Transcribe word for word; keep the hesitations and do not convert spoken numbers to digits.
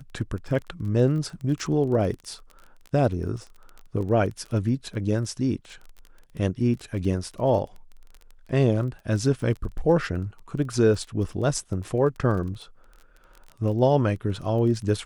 to protect men's mutual rights, that is, the rights of each against each, and each against all, and, as if a proportion could exist with less than four terms, the lawmakers always disregarded